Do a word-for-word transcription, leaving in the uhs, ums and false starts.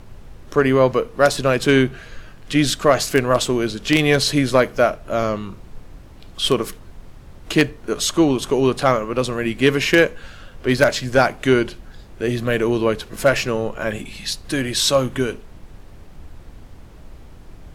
pretty well, but Rasta ninety-two, Jesus Christ, Finn Russell is a genius. He's like that um, sort of kid at school that's got all the talent but doesn't really give a shit, but he's actually that good that he's made it all the way to professional, and he, he's dude he's so good.